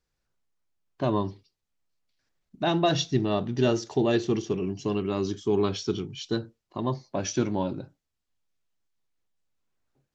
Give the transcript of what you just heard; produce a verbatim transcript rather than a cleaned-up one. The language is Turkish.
Tamam. Ben başlayayım abi. Biraz kolay soru sorarım. Sonra birazcık zorlaştırırım işte. Tamam. Başlıyorum o halde.